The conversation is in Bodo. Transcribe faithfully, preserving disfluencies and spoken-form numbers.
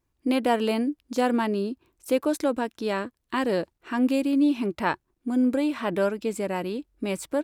नेदारलेण्ड, जार्मानी, चेक'स्ल'भाकिया आरो हांगेरीनि हेंथा मोनब्रै हादोर गेजेरारि मेचफोर